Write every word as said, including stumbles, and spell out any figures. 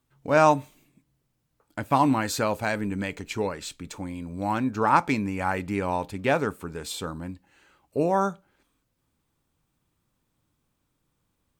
Well, I found myself having to make a choice between, one, dropping the idea altogether for this sermon, or